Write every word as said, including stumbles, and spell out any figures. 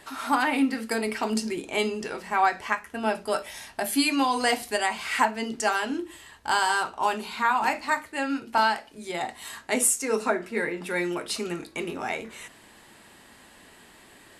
kind of going to come to the end of how I pack them. I've got a few more left that I haven't done uh, on how I pack them, but yeah, I still hope you're enjoying watching them anyway.